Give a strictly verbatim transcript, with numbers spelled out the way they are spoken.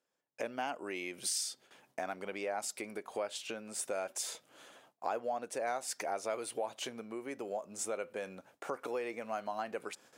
and Matt Reeves, and I'm going to be asking the questions that I wanted to ask as I was watching the movie, the ones that have been percolating in my mind ever since.